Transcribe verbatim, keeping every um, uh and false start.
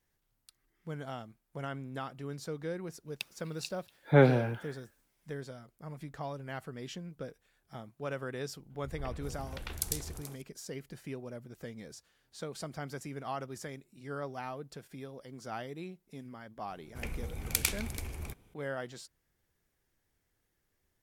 when um when I'm not doing so good with, with some of the stuff. uh, there's a there's a I don't know if you call it an affirmation, but um, whatever it is, one thing I'll do is I'll basically make it safe to feel whatever the thing is. So sometimes that's even audibly saying you're allowed to feel anxiety in my body, and I give it permission, where I just